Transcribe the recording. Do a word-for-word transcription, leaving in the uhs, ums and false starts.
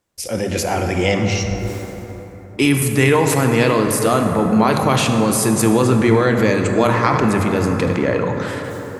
Are they just out of the game? If they don't find the idol, it's done. But my question was, since it was a Beware advantage, what happens if he doesn't get the idol?